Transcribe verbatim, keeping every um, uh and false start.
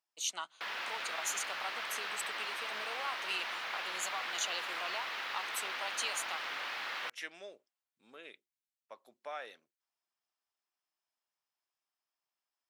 Против российской продукции выступили фермеры Латвии, организовав в начале февраля акцию протеста. Почему мы покупаем